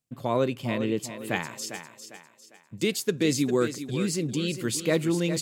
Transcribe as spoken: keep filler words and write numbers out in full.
quality candidates fast. Ditch the busy work. Use Indeed for scheduling,